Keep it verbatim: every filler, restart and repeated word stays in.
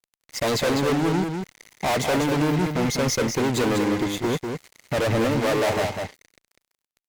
Science वाली value, arts वाली value home science cell के लिए जनरल रेशियो रहने वाला है।